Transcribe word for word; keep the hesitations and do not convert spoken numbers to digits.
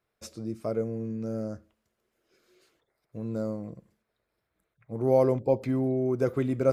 di fare un, un, un ruolo un po' più da equilibrazione